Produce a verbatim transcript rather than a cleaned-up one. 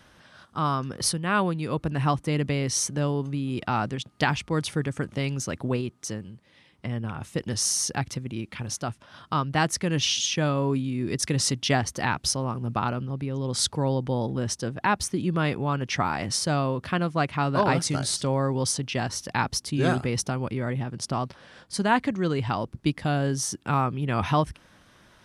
Um, so now when you open the health database, there'll be uh, there's dashboards for different things like weight and and uh, fitness activity kind of stuff. Um, that's going to show you, it's going to suggest apps along the bottom. There'll be a little scrollable list of apps that you might want to try. So kind of like how the oh, iTunes nice. Store will suggest apps to you yeah. based on what you already have installed. So that could really help because, um, you know, health